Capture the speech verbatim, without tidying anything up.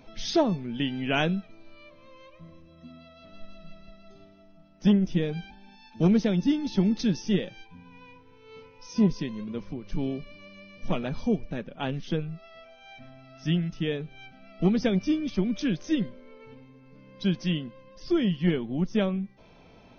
上凛然。今天我们向英雄致谢，谢谢你们的付出，换来后代的安身。今天我们向英雄致敬，致敬岁月无疆，